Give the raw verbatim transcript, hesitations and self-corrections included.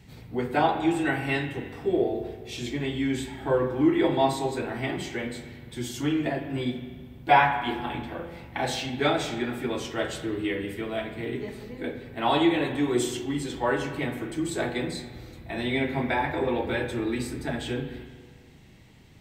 Without using her hand to pull, she's going to use her gluteal muscles and her hamstrings to swing that knee back behind her. As she does, she's going to feel a stretch through here. Do you feel that, Katie? Yes, I do. Good. And all you're going to do is squeeze as hard as you can for two seconds, and then you're going to come back a little bit to release the tension.